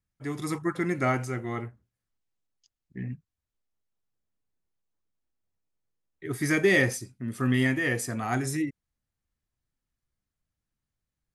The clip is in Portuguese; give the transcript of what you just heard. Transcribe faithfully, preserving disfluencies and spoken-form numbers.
de outras oportunidades agora. E eu fiz A D S, eu me formei em A D S, análise